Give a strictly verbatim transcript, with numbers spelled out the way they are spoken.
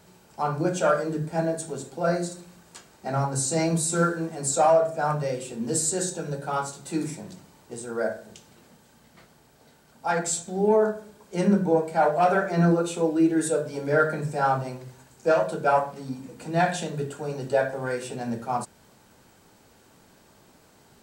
on which our independence was placed, and on the same certain and solid foundation, this system, the Constitution, is erected. I explore in the book how other intellectual leaders of the American founding felt about the connection between the Declaration and the Constitution.